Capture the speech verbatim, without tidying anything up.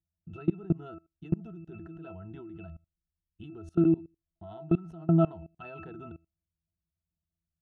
Driver ഇന്ന് എന്തൊരു തിടുക്കത്തിലാ വണ്ടി ഓടിക്കണേ. ഈ ബസ് ഒരു ആംബുലൻസ് ആണെന്നാണോ അയാൾ കരുതുന്നത്?